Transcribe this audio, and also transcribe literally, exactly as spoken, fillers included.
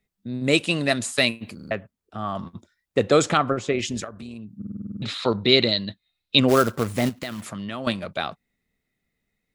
making them think that um, that those conversations are being forbidden in order to prevent them from knowing about